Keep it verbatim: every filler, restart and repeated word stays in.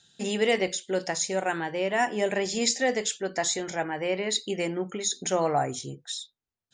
Llibre d'explotació ramadera i el Registre d'explotacions ramaderes i de nuclis zoològics.